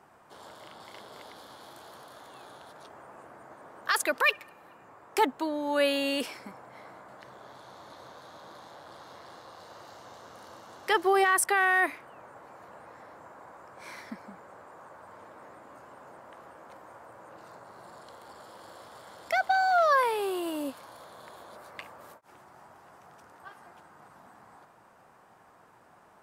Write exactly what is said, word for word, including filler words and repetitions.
Oscar, break! Good boy. Good boy, Oscar. Good boy.